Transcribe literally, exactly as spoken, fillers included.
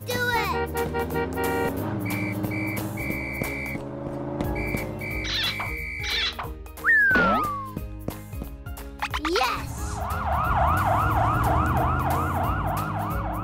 Do it! Yes!